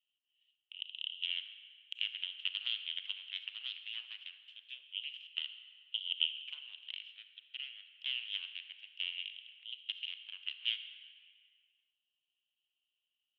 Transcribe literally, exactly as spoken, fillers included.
även om sammanhang eller common-play-sammanhang, så jag har faktiskt en to-do-lista i min common-play. Så det brukar jag kanske tycka är lite fel på något sätt.